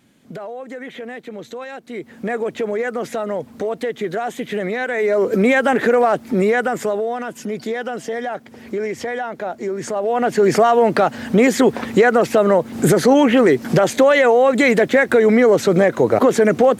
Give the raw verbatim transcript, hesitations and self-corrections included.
Da ovdje više nećemo stojati, nego ćemo jednostavno poteći drastične mjere, jer nijedan Hrvat, nijedan Slavonac, niti jedan seljak ili seljanka ili Slavonac ili Slavonka nisu jednostavno zaslužili da stoje ovdje i da čekaju milost od nekoga. Ako se ne